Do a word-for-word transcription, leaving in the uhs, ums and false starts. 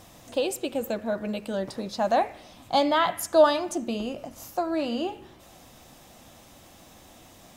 case because they're perpendicular to each other, and that's going to be three